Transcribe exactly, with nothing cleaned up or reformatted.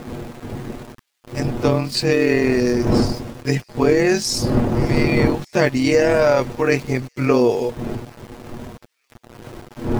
Entonces, después me gustaría, por ejemplo,